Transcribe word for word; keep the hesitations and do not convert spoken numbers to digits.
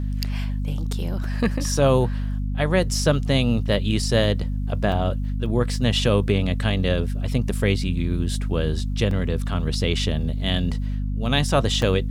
Thank you. So I read something that you said about the works in this show being a kind of, I think the phrase you used was generative conversation. And when I saw the show, it